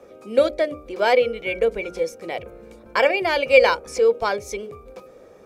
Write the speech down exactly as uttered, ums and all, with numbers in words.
నూతన్ తివారీని రెండో పెళ్లి చేసుకున్నారు. అరవై నాలుగేళ్ల శివపాల్ సింగ్